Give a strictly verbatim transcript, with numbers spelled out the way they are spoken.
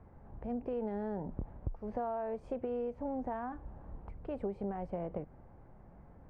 뱀띠는 구설, 시비, 송사 특히 조심하셔야 될